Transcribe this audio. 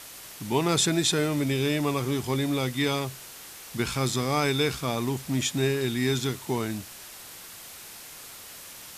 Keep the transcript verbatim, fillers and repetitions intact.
בואו נעשה ניסיון ונראה אם אנחנו יכולים להגיע בחזרה אליך, אלוף משנה אליעזר כהן.